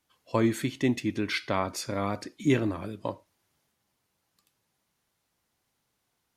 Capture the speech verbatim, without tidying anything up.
Häufig den Titel Staatsrat ehrenhalber.